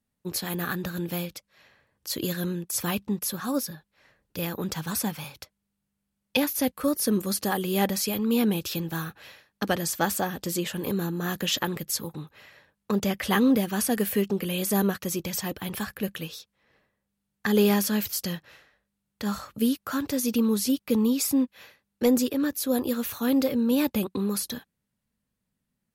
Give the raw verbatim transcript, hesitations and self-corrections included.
zu einer anderen Welt, zu ihrem zweiten Zuhause, der Unterwasserwelt. Erst seit kurzem wusste Alea, dass sie ein Meermädchen war, aber das Wasser hatte sie schon immer magisch angezogen, und der Klang der wassergefüllten Gläser machte sie deshalb einfach glücklich. Alea seufzte, doch wie konnte sie die Musik genießen, wenn sie immerzu an ihre Freunde im Meer denken musste?